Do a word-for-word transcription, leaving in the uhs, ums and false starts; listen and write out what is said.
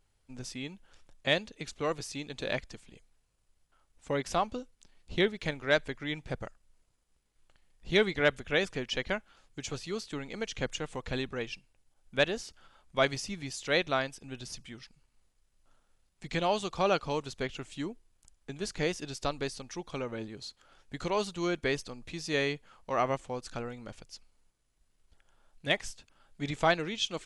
the scene and explore the scene interactively. For example, here we can grab the green pepper. Here we grab the grayscale checker, which was used during image capture for calibration. That is why we see these straight lines in the distribution. We can also color code the spectral view. In this case, it is done based on true color values. We could also do it based on P C A or other false coloring methods. Next, we define a region of